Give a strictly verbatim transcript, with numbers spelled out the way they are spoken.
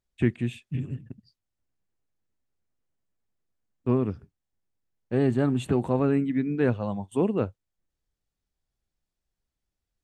Çöküş. Doğru. E canım işte o kafa dengi birini de yakalamak zor da.